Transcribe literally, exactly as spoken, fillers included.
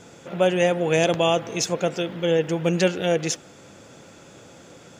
जो है वो गैर आबाद इस वक्त जो बंजर जिस